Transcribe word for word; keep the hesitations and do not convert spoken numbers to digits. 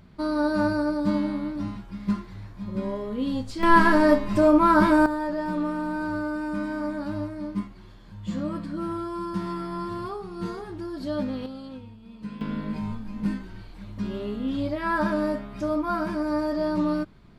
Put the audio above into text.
ওই চাঁদ তোমার আমার শুধু দুজনে, এই রাত তোমার আমার।